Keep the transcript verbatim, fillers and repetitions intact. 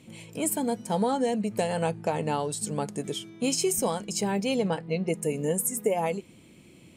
insana tamamen bir dayanak kaynağı oluşturmaktadır. Yeşil soğan içerdiği elementlerin detayını siz değerli